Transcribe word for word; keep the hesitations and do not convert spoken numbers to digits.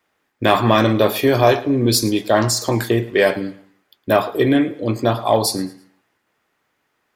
Nach meinem Dafürhalten müssen wir ganz konkret werden, nach innen und nach außen.